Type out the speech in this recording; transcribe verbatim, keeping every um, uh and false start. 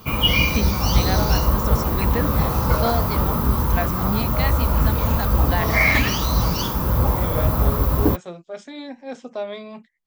Sí, llegaron así nuestros juguetes, todos llevamos nuestras muñecas y empezamos a jugar. Sí, bueno, entonces, pues sí, eso también